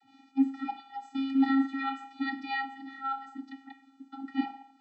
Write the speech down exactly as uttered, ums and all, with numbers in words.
It's kind of a scene. Master X can't dance and how is it different? Okay.